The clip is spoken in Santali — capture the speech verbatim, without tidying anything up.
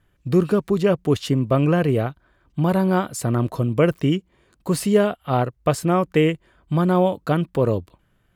ᱫᱩᱨᱜᱟᱹᱯᱩᱡᱟᱹ ᱯᱩᱪᱷᱤᱢ ᱵᱟᱝᱞᱟ ᱨᱮᱭᱟᱜ ᱢᱟᱨᱟᱝᱟᱜ, ᱥᱟᱱᱟᱢ ᱠᱷᱚᱱ ᱵᱟᱹᱲᱛᱤ ᱠᱩᱥᱤᱭᱟᱜ ᱟᱨ ᱯᱟᱥᱱᱟᱣ ᱛᱮ ᱢᱟᱱᱟᱣᱚᱜ ᱠᱟᱱ ᱯᱚᱨᱚᱵᱽ ᱾